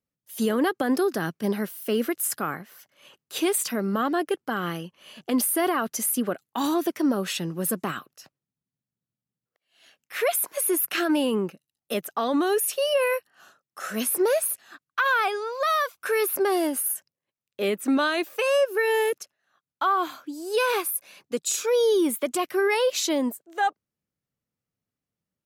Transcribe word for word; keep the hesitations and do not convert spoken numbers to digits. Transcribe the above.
Fiona bundled up in her favorite scarf, kissed her mama goodbye, and set out to see what all the commotion was about. Christmas is coming! It's almost here! Christmas? I love Christmas! It's my favorite! Oh, yes! The trees, the decorations, the